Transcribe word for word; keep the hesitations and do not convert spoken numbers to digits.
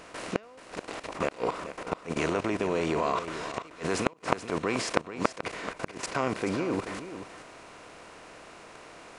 No. No. You're lovely the way you are. There's no time to race the race. It's time for you.